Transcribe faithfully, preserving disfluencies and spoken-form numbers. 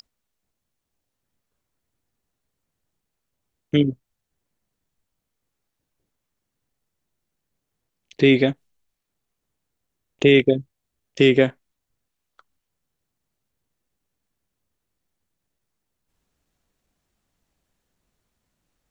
हम्म। ठीक है। ठीक है। ठीक है।